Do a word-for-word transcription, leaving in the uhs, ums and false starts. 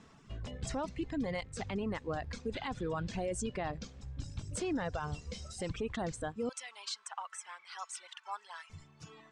twelve p per minute to any network with everyone pay-as-you-go. T-Mobile. Simply closer. Your donation to Oxfam helps lift one life.